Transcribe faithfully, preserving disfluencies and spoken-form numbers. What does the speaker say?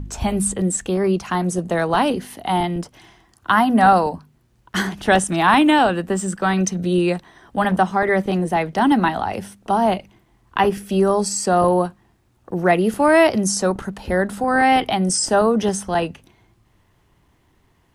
tense and scary times of their life. And I know, trust me, I know that this is going to be one of the harder things I've done in my life, but I feel so ready for it and so prepared for it and so just like